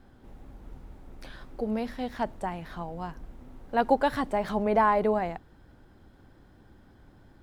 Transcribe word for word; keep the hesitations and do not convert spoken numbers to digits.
กูไม่เคยขัดใจเขาอะแล้วกูก็ขัดใจเขาไม่ได้ด้วยอะ